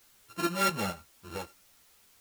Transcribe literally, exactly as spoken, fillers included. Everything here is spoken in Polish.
strumienia.